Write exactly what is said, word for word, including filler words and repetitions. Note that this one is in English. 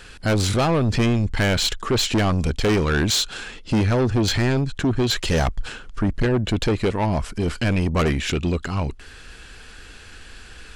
As Valentine passed Christian the tailor's, he held his hand to his cap, prepared to take it off if anybody should look out.